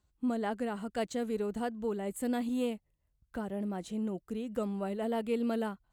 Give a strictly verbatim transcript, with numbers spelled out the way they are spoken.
मला ग्राहकाच्या विरोधात बोलायचं नाहीये, कारण माझी नोकरी गमवायला लागेल मला.